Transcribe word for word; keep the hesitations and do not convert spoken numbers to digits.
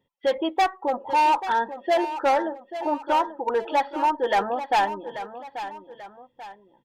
Cette étape comprend un seul col comptant pour le classement de la montagne.